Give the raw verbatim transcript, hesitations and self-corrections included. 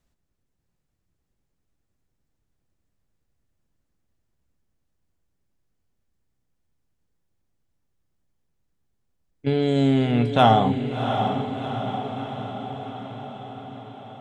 Hum, tá.